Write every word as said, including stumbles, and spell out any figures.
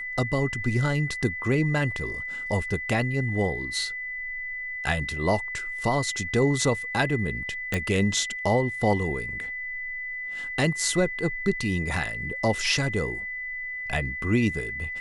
about behind the grey mantle of the canyon walls, and locked fast doors of adamant against all following, and swept a pitying hand of shadow, and breathed